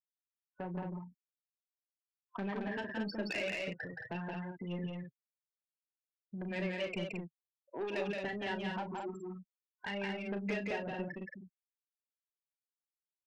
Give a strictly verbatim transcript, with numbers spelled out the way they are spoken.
طبعًا. كمان دخلت مسابقات وبتاع يعني مراكز أولى وتانية على بعض. أيوه بجد على فكرة.